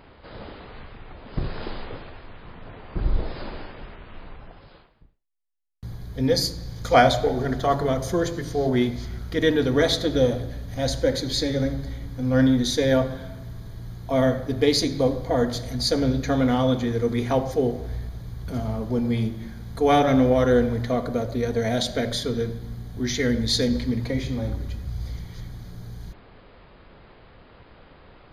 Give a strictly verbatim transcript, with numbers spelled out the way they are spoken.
In this class, what we're going to talk about first, before we get into the rest of the aspects of sailing and learning to sail, are the basic boat parts and some of the terminology that will be helpful uh, when we go out on the water and we talk about the other aspects, so that we're sharing the same communication language.